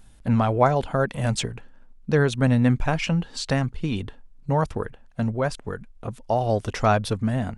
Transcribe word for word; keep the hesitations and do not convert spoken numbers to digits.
and my wild heart answered, "There has been an impassioned stampede, northward and westward, of all the tribes of man.